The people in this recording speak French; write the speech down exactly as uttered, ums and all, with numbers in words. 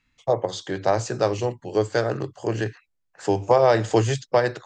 Ah, parce que tu as assez d'argent pour refaire un autre projet. Faut pas, il faut juste pas être